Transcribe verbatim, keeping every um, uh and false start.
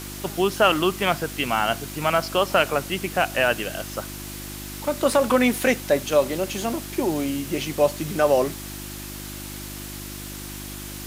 Pulsar l'ultima settimana, la settimana scorsa la classifica era diversa. Quanto salgono in fretta i giochi? Non ci sono più i dieci posti di una volta.